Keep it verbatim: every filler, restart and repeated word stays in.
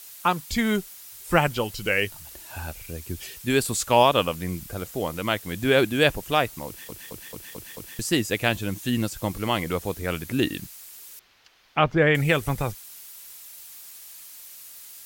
I'm too fragile today. Men herregud. Du är så skadad av din telefon, det märker man. Du är, du är på flight mode. Precis, är kanske den finaste komplimangen du har fått i hela ditt liv. Att jag är en helt fantastisk...